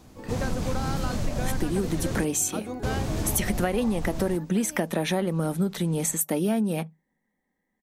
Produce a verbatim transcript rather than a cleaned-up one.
в периоды депрессии. Стихотворения, которые близко отражали мое внутреннее состояние